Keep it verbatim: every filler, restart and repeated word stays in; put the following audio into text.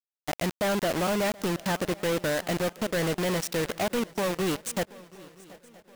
and found that long-acting capitagrapor and rilpivirine administered every four weeks had